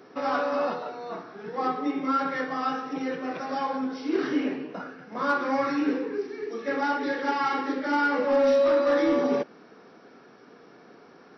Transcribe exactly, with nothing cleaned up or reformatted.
वो अपनी माँ के पास थी, एक मरतबा वो चीखी, माँ दौड़ी, उसके बाद देखा आखिरकार वो बड़ी हुई।